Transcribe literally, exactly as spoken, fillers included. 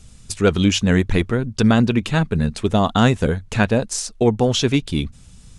revolutionary paper demanded a cabinet without either cadets or Bolsheviki.